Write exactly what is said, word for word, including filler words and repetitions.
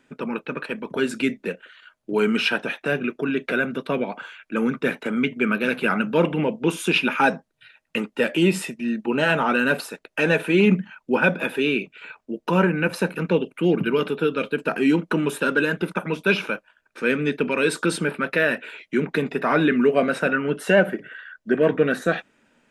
انت مرتبك هيبقى كويس جدا، ومش هتحتاج لكل الكلام ده طبعا لو انت اهتميت بمجالك. يعني برضو ما تبصش لحد، انت قيس بناء على نفسك انا فين وهبقى فين، وقارن نفسك. انت دكتور دلوقتي تقدر تفتح، يمكن مستقبليا تفتح مستشفى، فاهمني، تبقى رئيس قسم في مكان، يمكن تتعلم لغة مثلا وتسافر، دي برضو نصيحة.